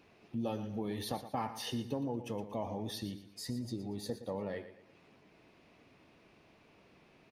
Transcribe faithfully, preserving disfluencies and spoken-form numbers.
輪迴十八次都冇做過好事，先至會識到你